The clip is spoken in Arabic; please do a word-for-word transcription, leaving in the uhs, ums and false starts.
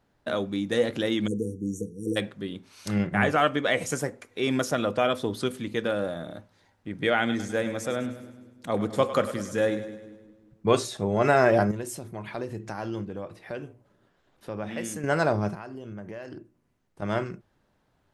او بيضايقك لاي مدى، بيزعلك بي... عايز امم اعرف بيبقى احساسك ايه مثلا، لو تعرف توصف لي كده بيبقى عامل ازاي مثلا، او بتفكر فيه ازاي؟ بص، هو انا يعني لسه في مرحله التعلم دلوقتي، حلو. فبحس ان امم. انا لو هتعلم مجال، تمام،